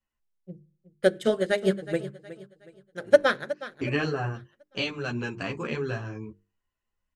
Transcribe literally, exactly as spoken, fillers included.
Control cái doanh nghiệp của mình, nó vất vả lắm. Thực ra là em là nền tảng của em là